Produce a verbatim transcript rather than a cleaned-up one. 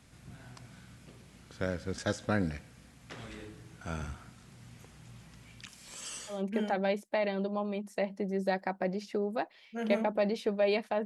Suspende. Ah. Falando que eu estava esperando o momento certo de usar a capa de chuva, uhum. que a capa de chuva ia fazer